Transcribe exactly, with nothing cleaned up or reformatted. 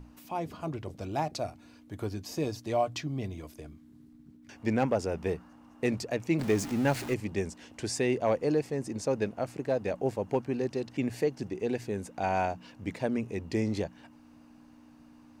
five hundred of the latter because it says there are too many of them. The numbers are there. And I think there's enough evidence to say our elephants in Southern Africa, they are overpopulated. In fact, the elephants are becoming a danger.